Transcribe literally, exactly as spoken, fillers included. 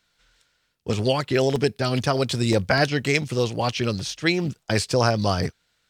was walking a little bit downtown, went to the uh, Badger game. For those watching on the stream, I still have my